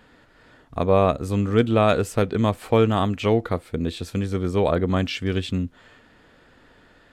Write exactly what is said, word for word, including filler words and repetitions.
Aber so ein Riddler ist halt immer voll nah am Joker, finde ich. Das finde ich sowieso allgemein schwierig, einen